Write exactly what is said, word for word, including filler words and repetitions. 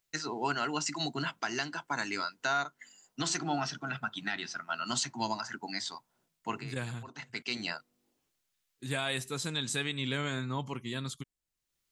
eso, bueno, algo así como con unas palancas para levantar. No sé cómo van a hacer con las maquinarias, hermano. No sé cómo van a hacer con eso. Porque la Ya, puerta es pequeña. ya estás en el siete eleven, ¿no? Porque ya no escucho.